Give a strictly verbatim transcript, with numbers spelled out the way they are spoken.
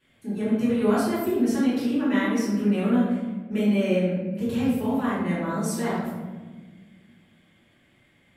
Jamen, det ville jo også være fint med sådan et klimamærke, som du nævner, men øh, det kan i forvejen være meget svært.